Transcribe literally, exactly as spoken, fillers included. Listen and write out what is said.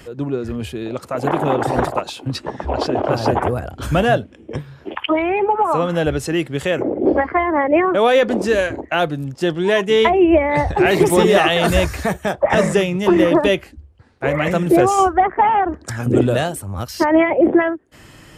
دوبل زعما لقطعت هذيك الاخرى ما تقطعش منال وي ماما صافا منال لاباس عليك بخير بخير هانيه ايوا يا بنت اه بنت بلادي عجبوني عينك الزين اللي بك عين معنا من الفاس بخير الحمد لله سامعكش هانيه اسلام